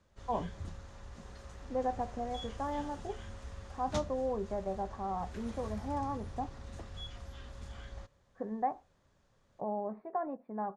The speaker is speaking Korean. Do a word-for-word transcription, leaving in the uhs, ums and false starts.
어, 내가 다 계획을 짜야 하고, 가서도 이제 내가 다 인솔을 해야 하니까. 근데, 어, 시간이 지나고,